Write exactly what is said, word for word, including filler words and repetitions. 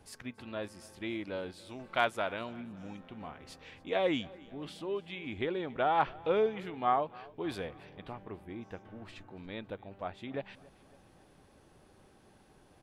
Escrito nas Estrelas, O Casarão e muito mais. E aí, gostou de relembrar Anjo Mal? Pois é, então aproveita, curte, comenta, compartilha.